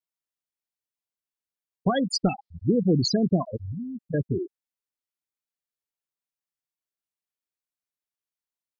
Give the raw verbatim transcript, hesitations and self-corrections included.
Five star, go for the center of the circle.